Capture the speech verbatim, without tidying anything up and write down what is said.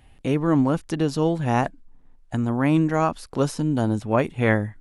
Abram lifted his old hat, and the raindrops glistened on his white hair.